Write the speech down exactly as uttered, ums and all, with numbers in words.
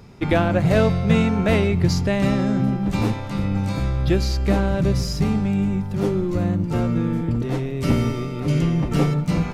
You gotta help me make a stand, just gotta see me through another day.